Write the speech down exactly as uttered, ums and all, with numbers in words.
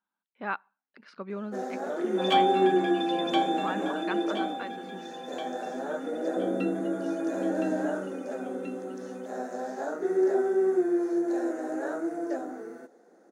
Ja, Skorpione sind extrem feinfühlige Tiere, vor allem auch ganz anders als es